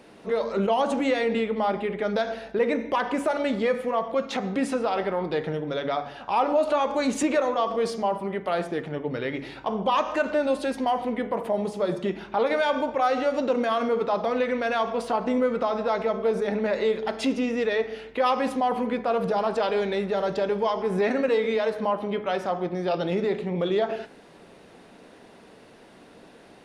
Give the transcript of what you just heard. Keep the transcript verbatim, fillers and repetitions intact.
Loss भी है India के मार्केट के अंदर, लेकिन पाकिस्तान में ये फोन आपको छब्बीस हजार के राउंड देखने को मिलेगा। ऑलमोस्ट आपको इसी के राउंड आपको स्मार्टफोन की प्राइस देखने को मिलेगी। अब बात करते हैं दोस्तों स्मार्टफोन की परफॉर्मेंस वाइज की। हालांकि मैं आपको प्राइस जो है वो दरमियान में बताता हूं, लेकिन मैंने आपको स्टार्टिंग में बता दी ताकि आपके जहन में एक अच्छी चीज ही रहे कि आप स्मार्टफोन की तरफ जाना चाह रहे हो नहीं जाना चाह रहे हो, वो आपके जहन में रहेगी यार स्मार्टफोन की प्राइस आपको इतनी ज्यादा नहीं देखने को मिली है।